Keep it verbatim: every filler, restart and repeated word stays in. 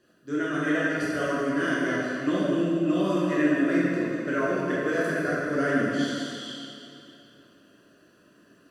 de una manera extraordinaria, no, no en el momento, pero aún te puede afectar por años.